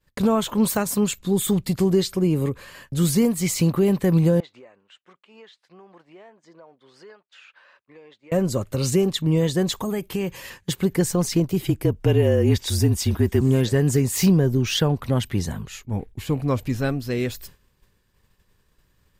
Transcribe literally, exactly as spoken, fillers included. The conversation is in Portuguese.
que nós começássemos pelo subtítulo deste livro, duzentos e cinquenta milhões de anos. Porquê este número de anos e não duzentos milhões de anos ou trezentos milhões de anos? Qual é que é a explicação científica para estes duzentos e cinquenta milhões de anos em cima do chão que nós pisamos? Bom, o chão que nós pisamos é este